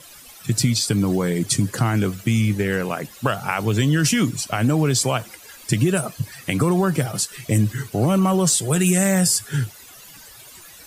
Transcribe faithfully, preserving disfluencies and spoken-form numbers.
to teach them the way to kind of be there like, bruh, I was in your shoes. I know what it's like to get up and go to workouts and run my little sweaty ass